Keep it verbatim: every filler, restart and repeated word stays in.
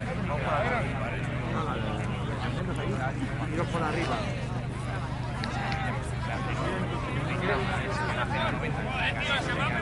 Tiro por arriba.